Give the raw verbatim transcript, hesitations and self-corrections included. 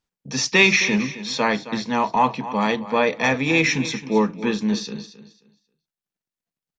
The station site is now occupied by aviation support businesses.